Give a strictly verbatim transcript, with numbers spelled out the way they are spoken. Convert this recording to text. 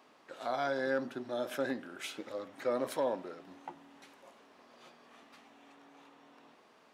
I am to my fingers. I'm kind of fond of them.